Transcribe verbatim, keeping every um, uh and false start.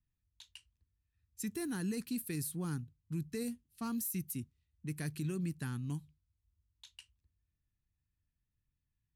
Site na Lekki Phase one rute Farm City dịka kilomita anọ.